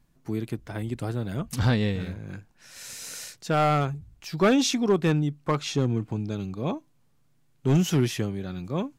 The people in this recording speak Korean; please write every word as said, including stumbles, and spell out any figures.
뭐 이렇게 다니기도 하잖아요. 아, 예. 예. 네. 자, 주관식으로 된 입학 시험을 본다는 거, 논술 시험이라는 거,